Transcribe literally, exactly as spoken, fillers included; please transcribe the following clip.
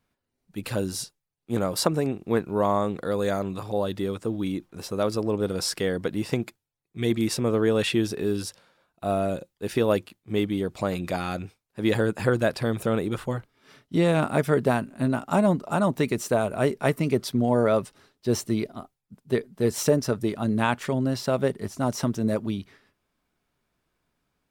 because, you know, something went wrong early on with the whole idea with the wheat. So that was a little bit of a scare. But do you think maybe some of the real issues is uh, they feel like maybe you're playing God? Have you heard heard that term thrown at you before? Yeah, I've heard that, and I don't I don't think it's that. I, I think it's more of just the, uh, the the sense of the unnaturalness of it. It's not something that we